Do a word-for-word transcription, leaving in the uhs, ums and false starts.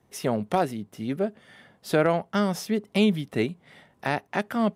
positives seront ensuite invités à accompagner